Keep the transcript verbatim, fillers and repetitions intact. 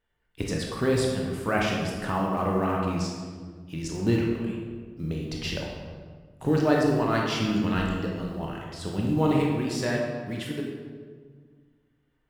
It's as crisp and refreshing as the Colorado Rockies. It is literally made to chill. Coors Light is the one I choose when I need to unwind. So when you want to hit reset, reach for the